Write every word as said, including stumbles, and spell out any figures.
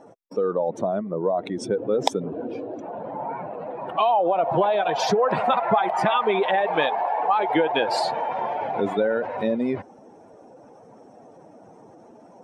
third all-time, the Rockies hit list. And oh, what a play on a short hop by Tommy Edman. My goodness. Is there any